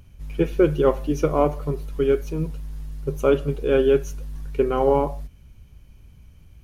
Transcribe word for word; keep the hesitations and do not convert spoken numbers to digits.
Griffe, die auf diese Art konstruiert sind, bezeichnet er jetzt genauer